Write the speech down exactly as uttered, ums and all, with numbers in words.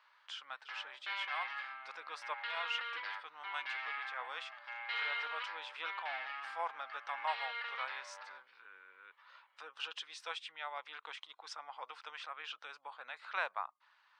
trzy metry sześćdziesiąt, do tego stopnia, że ty mi w pewnym momencie powiedziałeś, że jak zobaczyłeś wielką formę betonową, która jest w, w rzeczywistości miała wielkość kilku samochodów, to myślałeś, że to jest bochenek chleba.